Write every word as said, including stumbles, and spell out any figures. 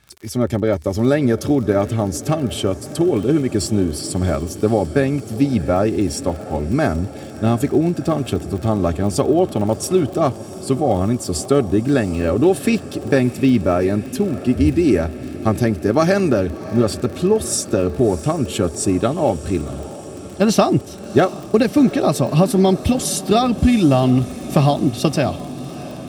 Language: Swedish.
som jag kan berätta, som länge trodde att hans tandkött tålde hur mycket snus som helst. Det var Bengt Wiberg i Stockholm. Men när han fick ont i tandköttet och tandläkaren sa åt honom att sluta, så var han inte så stöddig längre. Och då fick Bengt Wiberg en tokig idé. Han tänkte, vad händer om jag sätter plåster på tandköttsidan av prillan? Är det sant? Ja. Och det funkar alltså? Alltså man plåstrar prillan för hand, så att säga?